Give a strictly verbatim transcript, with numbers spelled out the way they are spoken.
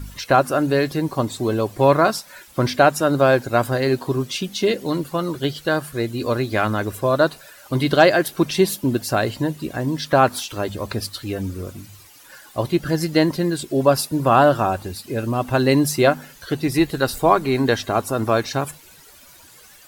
Staatsanwältin Consuelo Porras, von Staatsanwalt Rafael Curuchiche und von Richter Freddy Orellana gefordert und die drei als Putschisten bezeichnet, die einen Staatsstreich orchestrieren würden. Auch die Präsidentin des Obersten Wahlrates, Irma Palencia, kritisierte das Vorgehen der Staatsanwaltschaft